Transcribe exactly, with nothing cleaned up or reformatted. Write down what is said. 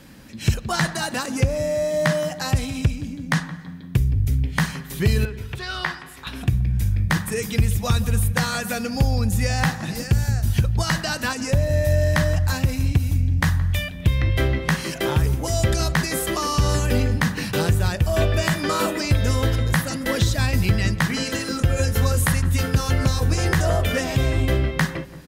Badada yeah, I feel tunes. Taking this one to the stars and the moons, yeah. Yeah. Badada yeah, I I woke up this morning. As I opened my window, the sun was shining and three little birds were sitting on my window pane.